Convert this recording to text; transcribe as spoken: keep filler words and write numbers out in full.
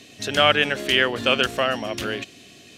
to not interfere with other farm operations.